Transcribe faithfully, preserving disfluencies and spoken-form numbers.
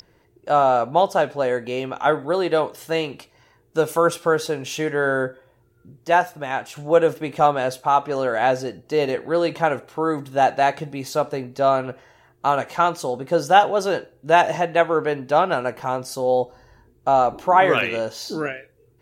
uh, multiplayer game, I really don't think the first-person shooter deathmatch would have become as popular as it did. It really kind of proved that that could be something done on a console, because that wasn't that had never been done on a console uh, prior right, to this. Right.